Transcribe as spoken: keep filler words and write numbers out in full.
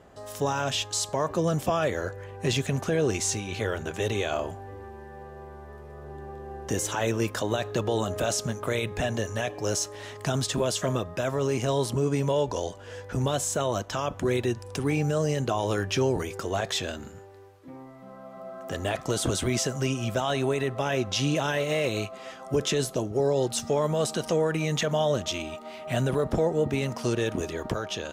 flash, sparkle, and fire, as you can clearly see here in the video. This highly collectible investment-grade pendant necklace comes to us from a Beverly Hills movie mogul who must sell a top-rated three million dollar jewelry collection. The necklace was recently evaluated by G I A, which is the world's foremost authority in gemology, and the report will be included with your purchase.